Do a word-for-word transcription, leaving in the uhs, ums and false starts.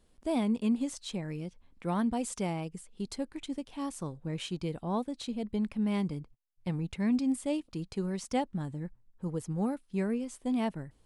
Then in his chariot, drawn by stags, he took her to the castle, where she did all that she had been commanded, and returned in safety to her stepmother, who was more furious than ever.